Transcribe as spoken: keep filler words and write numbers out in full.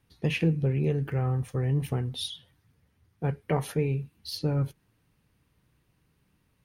Special burial ground for infants, a Tophet served.